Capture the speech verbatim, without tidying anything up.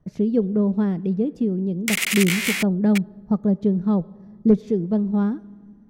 Sử dụng đồ họa để giới thiệu những đặc điểm của cộng đồng hoặc là trường học, lịch sử văn hóa.